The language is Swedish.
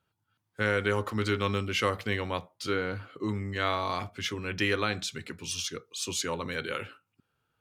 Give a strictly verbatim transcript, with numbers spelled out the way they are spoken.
Eh, det har kommit ut någon undersökning om att eh, unga personer delar inte så mycket på socia- sociala medier.